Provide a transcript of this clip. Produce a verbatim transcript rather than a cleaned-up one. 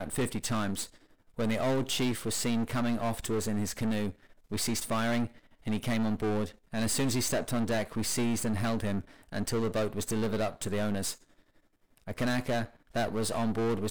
fifty times. When the old chief was seen coming off to us in his canoe, we ceased firing, and he came on board, and as soon as he stepped on deck, we seized and held him until the boat was delivered up to the owners. A Kanaka that was on board was